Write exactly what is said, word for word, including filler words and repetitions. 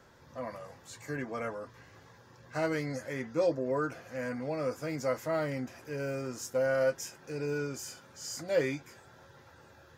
I don't know, security, whatever, having a billboard, and one of the things I find is that it is snake